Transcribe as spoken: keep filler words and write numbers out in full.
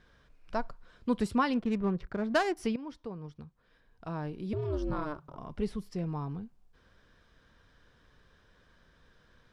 Так? Ну, то есть маленький ребёночек рождается, ему что нужно? А, ему нужно присутствие мамы.